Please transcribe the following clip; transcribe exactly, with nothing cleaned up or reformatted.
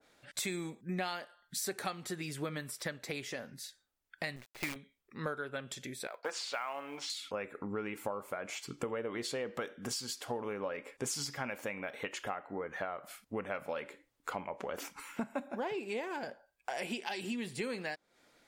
to not succumb to these women's temptations and to murder them to do so. This sounds like really far-fetched the way that we say it, but this is totally like, this is the kind of thing that Hitchcock would have, would have like come up with. Right, yeah. Uh, he uh, he was doing that.